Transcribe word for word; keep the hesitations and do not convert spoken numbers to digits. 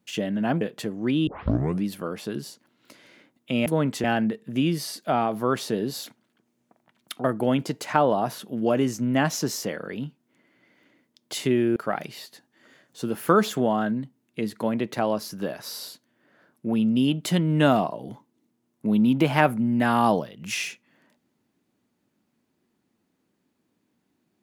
and I'm going to read these verses. And, going to, and these uh, verses are going to tell us what is necessary to Christ. So the first one is going to tell us this. We need to know, we need to have knowledge